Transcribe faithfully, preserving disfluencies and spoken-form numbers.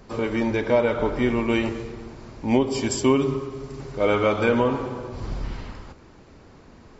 Pe vindecarea copilului mut și surd, care avea demon,